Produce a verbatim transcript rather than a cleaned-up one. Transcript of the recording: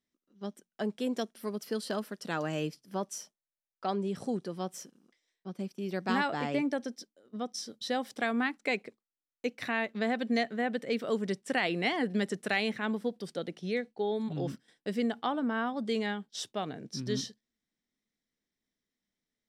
wat een kind dat bijvoorbeeld veel zelfvertrouwen heeft, wat kan die goed? Of wat, wat heeft die er baat nou, bij? Nou, ik denk dat het wat zelfvertrouwen maakt. Kijk, ik ga, we, hebben het net, we hebben het even over de trein. Hè? Met de trein gaan bijvoorbeeld. Of dat ik hier kom. Mm. Of we vinden allemaal dingen spannend. Mm-hmm. Dus